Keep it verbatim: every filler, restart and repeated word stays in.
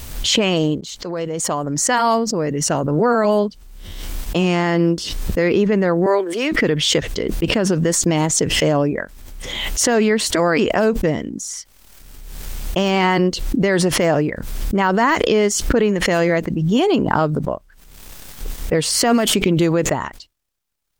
changed the way they saw themselves, the way they saw the world. And their, even their worldview could have shifted because of this massive failure. So your story opens and there's a failure. Now that is putting the failure at the beginning of the book. There's so much you can do with that.